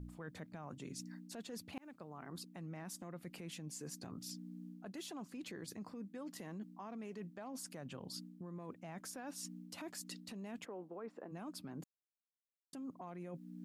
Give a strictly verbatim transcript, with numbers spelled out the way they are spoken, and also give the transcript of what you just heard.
software technologies, such as panic alarms and mass notification systems. Additional features include built-in automated bell schedules, remote access, text to natural voice announcements, audio